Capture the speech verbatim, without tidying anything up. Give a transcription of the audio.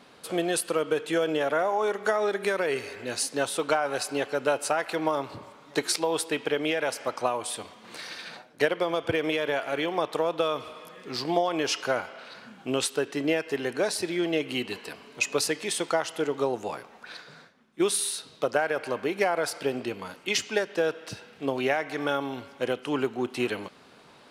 Ministro, bet jo nėra, o ir gal ir gerai, nes nesu gavęs niekada atsakymą, tikslaus tai premjerės paklausiu. Gerbiama premjerė, ar jums atrodo žmoniška nustatinėti ligas ir jų negydyti? Aš pasakysiu, ką aš turiu galvoj. Jūs padarėt labai gerą sprendimą, išplėtėt naujagimiam retų ligų tyrimą.